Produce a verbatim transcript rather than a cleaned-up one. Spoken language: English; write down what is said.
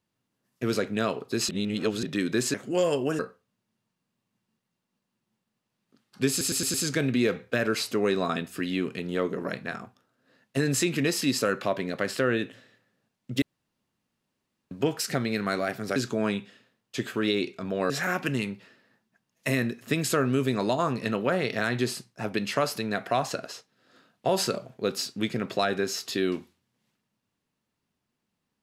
It was like, no, this you need to do. This is, whoa, what? This is, this is going to be a better storyline for you in yoga right now. And then synchronicity started popping up. I started getting books coming into my life. I was like, this is going to create a more, it's happening. And things started moving along in a way. And I just have been trusting that process. Also, let's, we can apply this to